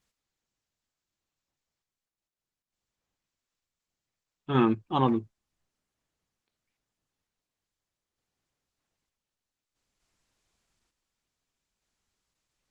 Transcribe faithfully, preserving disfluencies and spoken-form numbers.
Hı, anladım.